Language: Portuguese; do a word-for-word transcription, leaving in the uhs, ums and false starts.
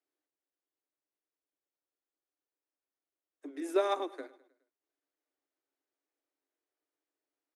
É bizarro, cara.